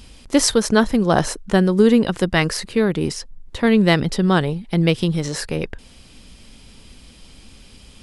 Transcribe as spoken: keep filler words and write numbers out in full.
This was nothing less than the looting of the bank's securities, turning them into money and making his escape.